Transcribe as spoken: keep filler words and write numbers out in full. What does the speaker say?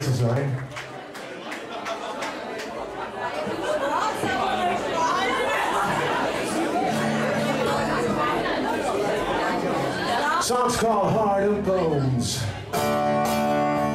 zu sein. Song's called Heart of Bones.